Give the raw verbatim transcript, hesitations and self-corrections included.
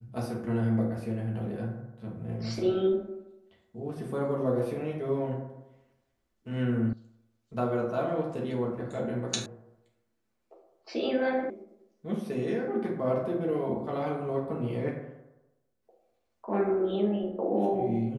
hacer planes en vacaciones en realidad. Son- eh, no sé. Sí, Uh, si fuera por vacaciones, yo, mm, la verdad me gustaría igual viajar en vacaciones. sí, ¿dónde? No sé, a cualquier parte, pero ojalá algún lugar con nieve. Con nieve. Oh, Sí.